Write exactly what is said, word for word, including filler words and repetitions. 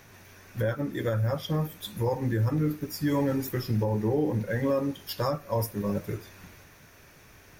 Während ihrer Herrschaft wurden die Handelsbeziehungen zwischen Bordeaux und England stark ausgeweitet.